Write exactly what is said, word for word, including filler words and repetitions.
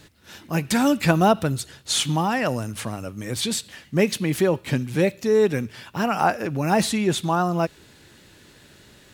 Like, don't come up and smile in front of me. It just makes me feel convicted. And I don't. I, when I see you smiling like,